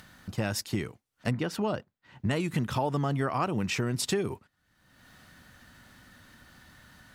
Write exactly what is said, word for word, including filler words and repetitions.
Cast Q. And guess what? Now you can call them on your auto insurance too.